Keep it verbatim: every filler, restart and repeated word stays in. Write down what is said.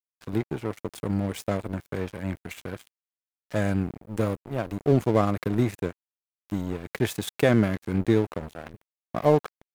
liefde, zoals dat zo mooi staat in Efeze één vers zes. En dat ja, die onvoorwaardelijke liefde die uh, Christus kenmerkt een deel kan zijn. Maar ook